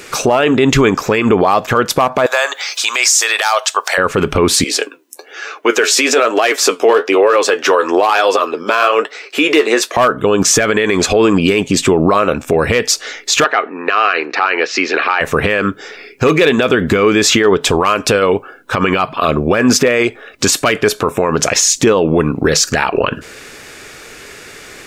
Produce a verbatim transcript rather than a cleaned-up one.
climbed into and claimed a wildcard spot by then, he may sit it out to prepare for the postseason. With their season on life support, the Orioles had Jordan Lyles on the mound. He did his part, going seven innings, holding the Yankees to a run on four hits. Struck out nine, tying a season high for him. He'll get another go this year with Toronto coming up on Wednesday. Despite this performance, I still wouldn't risk that one.